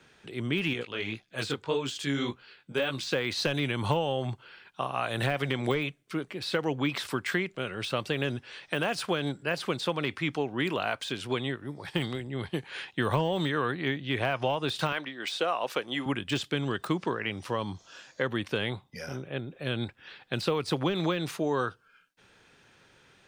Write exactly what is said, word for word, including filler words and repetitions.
immediately, as opposed to them, say, sending him home uh, and having him wait for several weeks for treatment or something. And and that's when that's when so many people relapse, is when you're when you you're home, you're you, you have all this time to yourself, and you would have just been recuperating from everything. Yeah. And and and, and so it's a win-win for